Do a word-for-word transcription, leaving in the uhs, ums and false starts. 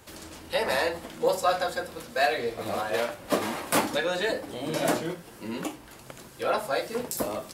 Hey man, most laptops have to put the battery in. Uh-huh. Yeah. Like legit. Mm-hmm. Yeah. Mm-hmm. You wanna fight, dude? Uh